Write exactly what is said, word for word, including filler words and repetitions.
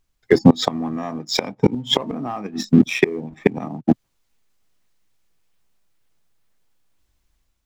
questão de salmonela, etcétera, não sobra nada de cheiro no final.